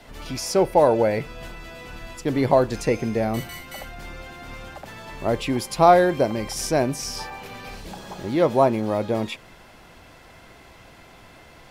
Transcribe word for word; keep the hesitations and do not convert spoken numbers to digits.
He's so far away. It's going to be hard to take him down. Raichu is tired. That makes sense. You have Lightning Rod, don't you?